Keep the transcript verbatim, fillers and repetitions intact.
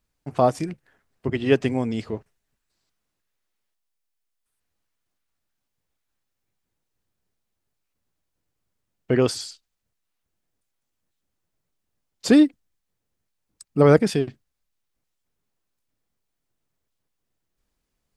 Fácil, porque yo ya tengo un hijo. Pero s- sí, la verdad que sí.